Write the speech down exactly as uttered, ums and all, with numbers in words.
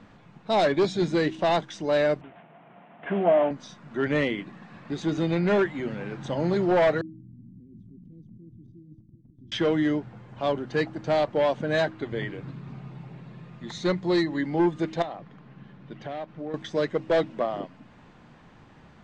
Hi, this is a Fox Lab two ounce grenade. This is an inert unit. It's only water. Show you how to take the top off and activate it. You simply remove the top. The top works like a bug bomb.